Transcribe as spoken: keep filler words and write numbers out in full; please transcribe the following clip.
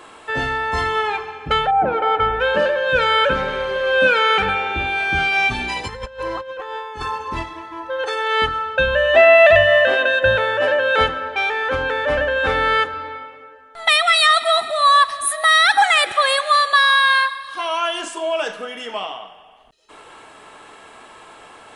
推理嘛。